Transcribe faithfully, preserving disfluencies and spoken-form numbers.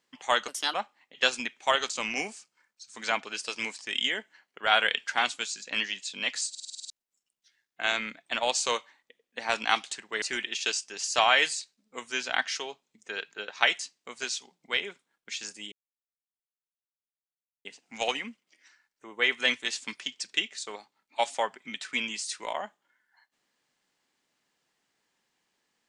particle snabba. It doesn't, the particles don't move. So for example, this doesn't move to the ear, but rather it transfers its energy to the next. Um, and also it has an amplitude wave. Amplitude is just the size of this actual, the, the height of this wave, which is the volume. The wavelength is from peak to peak, so how far in between these two are.